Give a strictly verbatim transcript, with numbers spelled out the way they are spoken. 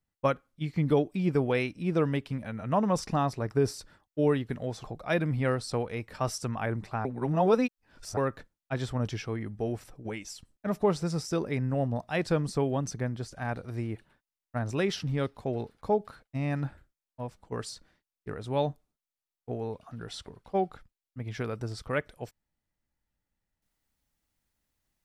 but you can go either way, either making an anonymous class like this, or you can also call item here, so a custom item class. Now with the work, I just wanted to show you both ways. And of course, this is still a normal item, so once again, just add the translation here, call Coke, and of course here as well, call underscore Coke, making sure that this is correct. Of